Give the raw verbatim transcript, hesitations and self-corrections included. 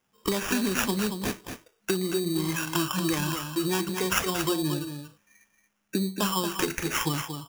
La femme s'en une lumière, un regard, une indication bonne, une parole quelquefois.